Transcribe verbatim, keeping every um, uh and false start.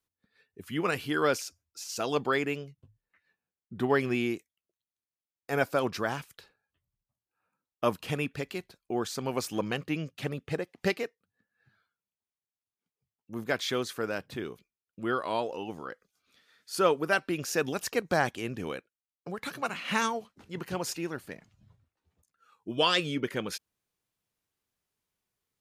if you want to hear us celebrating during the N F L draft of Kenny Pickett, or some of us lamenting Kenny Pickett, we've got shows for that too. We're all over it. So with that being said, let's get back into it. And we're talking about how you become a Steeler fan. Why you become a